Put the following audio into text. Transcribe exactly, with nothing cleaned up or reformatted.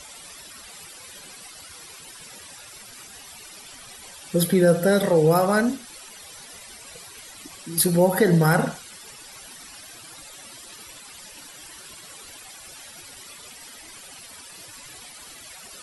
Los piratas robaban, supongo que el mar.